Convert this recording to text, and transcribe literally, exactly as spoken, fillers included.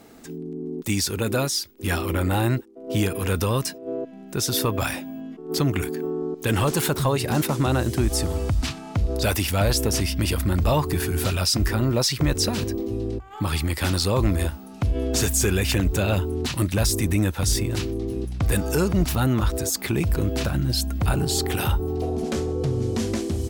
Dies oder das, ja oder nein, hier oder dort, das ist vorbei. Zum Glück. Denn heute vertraue ich einfach meiner Intuition. Seit ich weiß, dass ich mich auf mein Bauchgefühl verlassen kann, lasse ich mir Zeit. Mache ich mir keine Sorgen mehr. Sitze lächelnd da und lass die Dinge passieren. Denn irgendwann macht es Klick und dann ist alles klar.